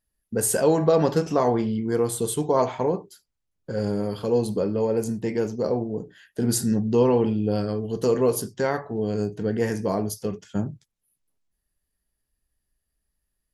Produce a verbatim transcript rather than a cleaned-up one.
بس اول بقى ما تطلع وي- ويرصصوكوا على الحارات، آه خلاص بقى اللي هو لازم تجهز بقى وتلبس النضارة وال- وغطاء الرأس بتاعك وتبقى جاهز بقى على الستارت، فاهم؟